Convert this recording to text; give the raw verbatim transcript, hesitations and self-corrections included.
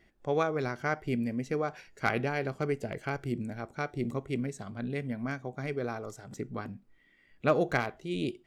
เพราะว่าเวลาค่าพิมพ์เนี่ยไม่ใช่ว่าขายได้แล้วค่อยไปจ่ายค่าพิมพ์นะครับค่าพิมพ์เขาพิมพ์ให้ สามพัน เล่มอย่างมากเขาก็ให้เวลาเราสามสิบวันแล้วโอกาสที่